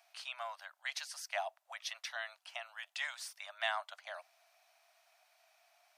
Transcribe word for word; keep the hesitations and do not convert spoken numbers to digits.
chemo that reaches the scalp, which in turn can reduce the amount of hair.